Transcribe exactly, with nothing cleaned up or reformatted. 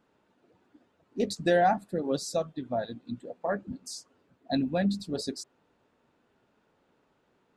It thereafter was subdivided into apartments, and went through a succession